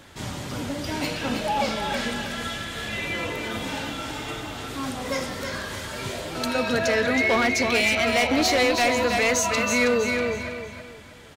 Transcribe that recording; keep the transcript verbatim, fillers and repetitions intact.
हम लोग hotel room पहुंच गए हैं। Let me show you guys the best view.